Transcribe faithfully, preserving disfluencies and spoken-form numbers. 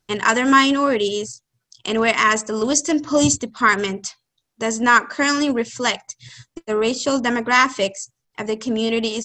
and other minorities, and whereas the Lewiston Police Department does not currently reflect the racial demographics of the communities